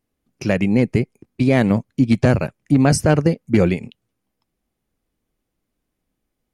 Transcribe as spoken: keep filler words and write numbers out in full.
clarinete, piano y guitarra, y más tarde violín.